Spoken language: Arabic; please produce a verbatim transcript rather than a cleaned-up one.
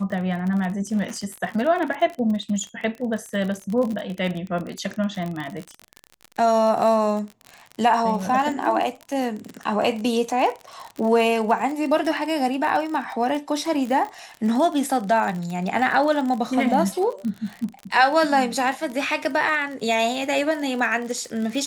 مُتعب، يعني أنا معدتي ما بقتش تستحمله، أنا باحبه مش مش باحبه بس بس هو بقى يتعبني، فبقيت شكله عشان معدتي. اه اه لا هو أيوه فعلا لكن اوقات اوقات بيتعب و... وعندي برضو حاجة غريبة قوي مع حوار الكشري ده، ان هو بيصدعني. يعني انا اول لما ياه! بخلصه، اه والله مش عارفة دي حاجة بقى عن... يعني هي تقريبا هي ما عندش ما فيش